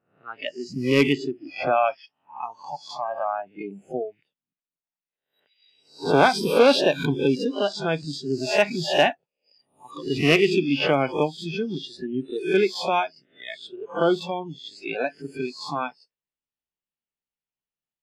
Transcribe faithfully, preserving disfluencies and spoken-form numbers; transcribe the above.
and I get this negatively charged alkoxide ion being formed. So that's the first step completed. Let's now consider the second step. I've got this negatively charged oxygen, which is the nucleophilic site. It reacts with a proton, which is the electrophilic site.